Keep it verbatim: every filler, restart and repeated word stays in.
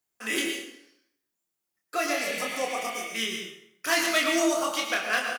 นี้ก็ยังเห็นทำตัวปกติดีใครจะไม่รู้ว่าเขาคิดแบบนั้น